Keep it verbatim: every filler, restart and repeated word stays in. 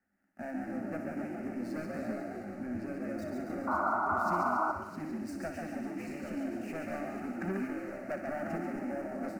And what that means is that the survey is to proceed, proceed the discussion, the meeting, and share that with the group that granted